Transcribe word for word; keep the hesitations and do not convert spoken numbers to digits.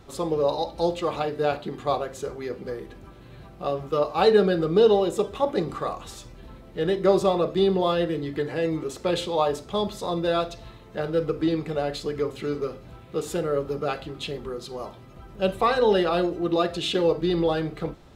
some of the ultra-high vacuum products that we have made. Uh, the item in the middle is a pumping cross, and it goes on a beam line, and you can hang the specialized pumps on that, and then the beam can actually go through the, the center of the vacuum chamber as well. And finally, I would like to show a beam line